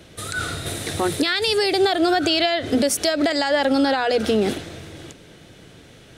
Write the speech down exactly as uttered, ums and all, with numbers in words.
ഞാൻ ഈ വീടിൽ നിന്ന് ഇറങ്ങുമ്പോൾ തീരെ ഡിസ്റ്റർബ്ഡ് അല്ലാതെ ഇറങ്ങുന്ന ഒരാളായിരിക്കും ഞാൻ.